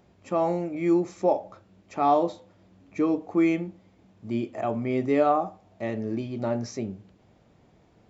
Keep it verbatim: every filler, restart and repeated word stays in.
Chong You Fook Charles, Joaquim D'Almeida and Li Nanxing